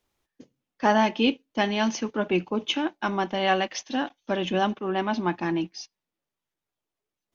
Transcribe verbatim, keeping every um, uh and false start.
Cada equip tenia el seu propi cotxe amb material extra per ajudar en problemes mecànics.